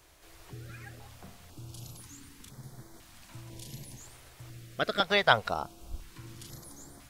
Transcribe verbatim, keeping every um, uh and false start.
また隠れたんか。